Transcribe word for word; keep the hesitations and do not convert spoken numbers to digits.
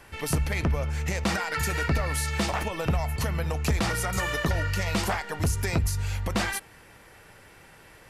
It's a paper, hypnotic to the thirst. I'm pulling off criminal capers. I know the cocaine crackery stinks, but that's